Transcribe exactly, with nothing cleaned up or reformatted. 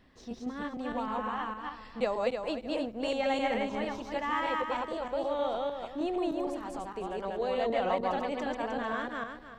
คิดมากนี่ว้าวเดี๋ยวเดี๋ยวอีกอีกปีอะไรเนี่ยเขายังคิดก็ได้ไปปาร์ตี้กับเพื่อนนี่มีอุตสาห์สอบติดแล้วนะเว้ยแล้วเดี๋ยวเราจะไม่ได้เจอกันแล้วนะ